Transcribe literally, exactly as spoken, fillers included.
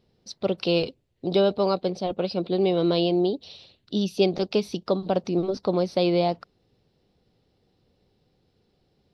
Es porque yo me pongo a pensar, por ejemplo, en mi mamá y en mí, y siento que sí compartimos como esa idea